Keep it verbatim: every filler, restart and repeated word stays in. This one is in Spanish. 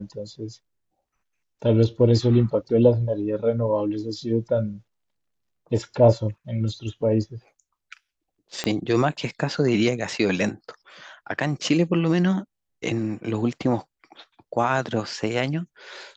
Entonces, tal vez por eso el impacto de las energías renovables ha sido tan escaso en nuestros países. Sí, yo más que escaso diría que ha sido lento. Acá en Chile, por lo menos, en los últimos cuatro o seis años,